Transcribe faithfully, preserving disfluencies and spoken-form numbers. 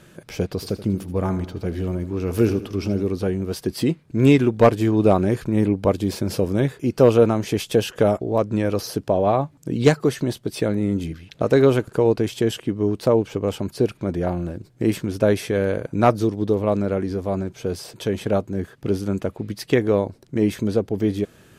przed ostatnimi wyborami tutaj w Zielonej Górze wyrzut różnego rodzaju inwestycji, mniej lub bardziej udanych, mniej lub bardziej sensownych i to, że nam się ścieżka ładnie rozsypała, jakoś mnie specjalnie nie dziwi. Dlatego, że koło tej ścieżki był cały, przepraszam, cyrk medialny. Mieliśmy, zdaje się, nadzór budowlany realizowany przez część radnych prezydenta Kubickiego. Mieliśmy zapowiedzi